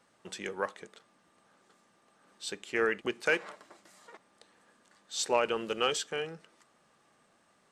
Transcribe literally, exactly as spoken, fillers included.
onto your rocket. Secure it with tape, slide on the nose cone,